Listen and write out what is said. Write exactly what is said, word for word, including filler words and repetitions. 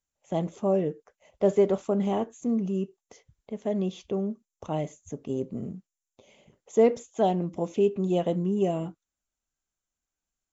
sein Volk, das er doch von Herzen liebt, der Vernichtung preiszugeben. Selbst seinem Propheten Jeremia